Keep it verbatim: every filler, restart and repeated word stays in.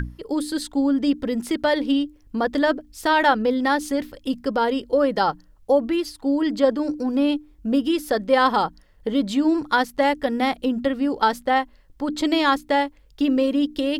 उस स्कूल दी प्रिंसिपल ही मतलब साढ़ा मिलना सिर्फ इक बारी होए दा ओह् बी स्कूल जदूं उ'नें मिगी सद्देआ हा रिज्यूम आस्तै कन्नै इंटरव्यू आस्तै पुच्छने आस्तै कि मेरी केह्